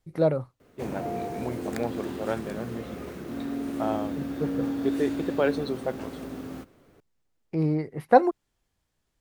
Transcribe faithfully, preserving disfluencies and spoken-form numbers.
claro, tienda, muy famoso restaurante, ¿no? En México. Ah, por supuesto. ¿qué te, qué te parecen sus tacos? Eh, están muy